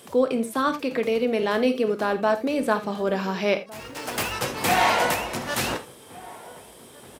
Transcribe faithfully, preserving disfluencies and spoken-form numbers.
को इंसाफ के कटोरे में लाने के मुतालबात में इजाफा हो रहा है।